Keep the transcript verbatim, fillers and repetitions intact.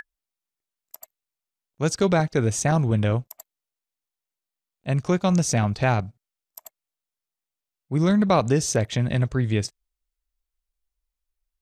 Let's go back to the Sound window and click on the Sound tab. We learned about this section in a previous